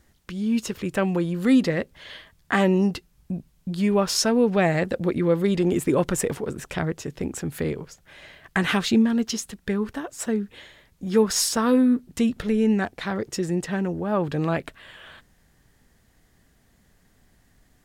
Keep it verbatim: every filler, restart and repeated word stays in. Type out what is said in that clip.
beautifully done where you read it and you are so aware that what you are reading is the opposite of what this character thinks and feels, and how she manages to build that. So you're so deeply in that character's internal world, and like,